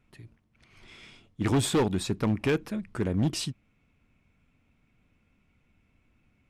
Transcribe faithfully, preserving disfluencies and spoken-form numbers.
Il ressort de cette enquête que la mixité